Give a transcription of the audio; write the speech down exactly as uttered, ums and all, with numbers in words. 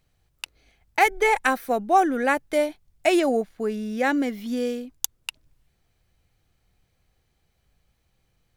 Ede afɔ bɔlu la te eye wòƒoe yi yame vie.